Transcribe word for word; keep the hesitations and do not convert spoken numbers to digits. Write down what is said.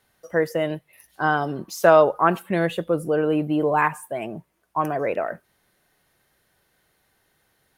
person. Um, so entrepreneurship was literally the last thing on my radar.